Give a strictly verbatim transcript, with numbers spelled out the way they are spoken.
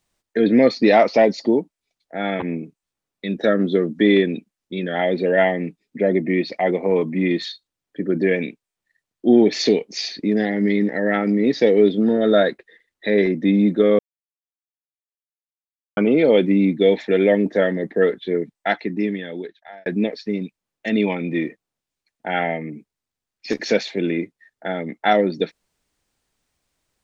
it was mostly outside school. Um, in terms of being, you know, I was around drug abuse, alcohol abuse, people doing all sorts, you know what I mean, around me. So it was more like, hey, do you go money or do you go for the long-term approach of academia, which I had not seen anyone do um, successfully. Um, I was the